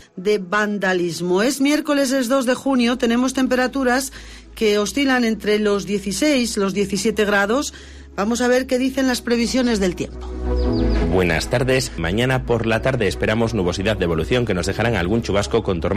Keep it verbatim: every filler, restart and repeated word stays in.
de vandalismo. Es miércoles, es dos de junio, tenemos temperaturas que oscilan entre los dieciséis, los diecisiete grados. Vamos a ver qué dicen las previsiones del tiempo. Buenas tardes. Mañana por la tarde esperamos nubosidad de evolución que nos dejarán algún chubasco con tormenta.